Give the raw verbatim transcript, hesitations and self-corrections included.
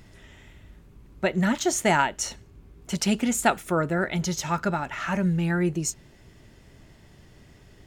But not just that, to take it a step further and to talk about how to marry these